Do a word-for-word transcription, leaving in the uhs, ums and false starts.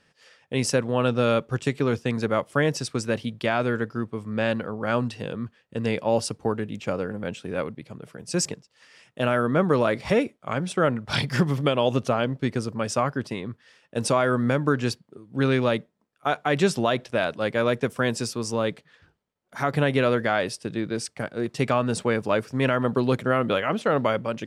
And he said one of the particular things about Francis was that he gathered a group of men around him and they all supported each other. And eventually that would become the Franciscans. And I remember like, hey, I'm surrounded by a group of men all the time because of my soccer team. And so I remember just really like, I, I just liked that. Like, I liked that Francis was like, how can I get other guys to do this, take on this way of life with me? And I remember looking around and be like, I'm surrounded by a bunch of